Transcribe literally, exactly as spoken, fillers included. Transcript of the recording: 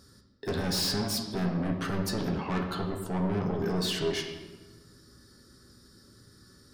It has since been reprinted in hardcover format with illustration.